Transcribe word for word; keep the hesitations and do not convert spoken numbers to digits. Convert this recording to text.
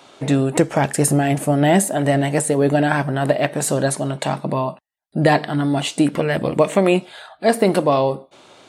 do to practice mindfulness. And then, like I said, we're going to have another episode that's going to talk about that on a much deeper level. But for me, let's think about